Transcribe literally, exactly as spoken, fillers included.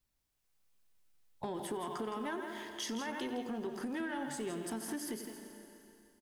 어, 좋아. 그러면 주말 끼고, 그럼 너 금요일날 혹시 연차 쓸 수 있어?